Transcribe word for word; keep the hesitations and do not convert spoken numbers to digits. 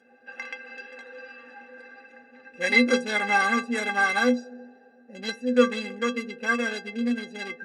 Queridos hermanos y hermanas, en este domingo dedicado a la Divina Misericordia,